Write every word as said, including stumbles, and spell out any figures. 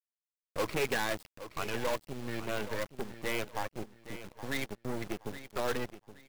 Okay guys, okay, I know y'all seen the news after the day of like three before we get started.